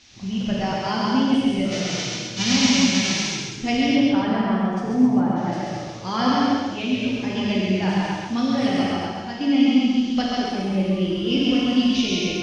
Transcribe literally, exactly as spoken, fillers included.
ದೀಪದ ಆಗ್ನೇಯ ತೀರದಲ್ಲಿ ಸ್ಥಳೀಯ ಕಾಲಮಾನ ಸೋಮವಾರ ಆರು ಎಂಟು ಅಡಿಗಳಿಂದ ಮಂಗಳವಾರ ಹದಿನೈದು ಇಪ್ಪತ್ತು ಅಡಿಗಳಿಗೆ ಏರುವ ನಿರೀಕ್ಷೆ ಇದೆ.